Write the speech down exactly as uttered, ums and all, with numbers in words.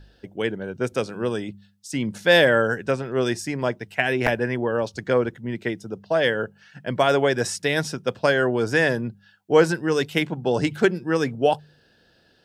Like, wait a minute, this doesn't really seem fair. It doesn't really seem like the caddy had anywhere else to go to communicate to the player. And by the way, the stance that the player was in wasn't really capable. He couldn't really walk